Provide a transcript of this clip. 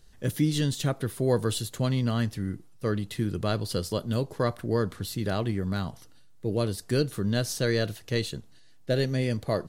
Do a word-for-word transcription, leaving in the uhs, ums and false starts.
Ephesians chapter four, verses twenty-nine through thirty-two, the Bible says, "Let no corrupt word proceed out of your mouth, but what is good for necessary edification, that it may impart